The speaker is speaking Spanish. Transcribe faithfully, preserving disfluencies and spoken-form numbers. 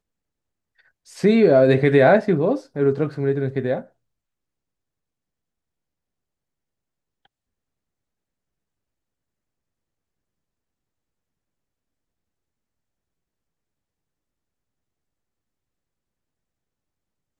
Sí, ah, de G T A, decís vos, Euro Truck Simulator en G T A.